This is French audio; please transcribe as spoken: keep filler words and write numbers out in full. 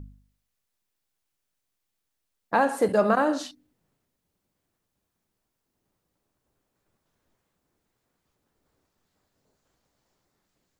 Ah, c'est dommage.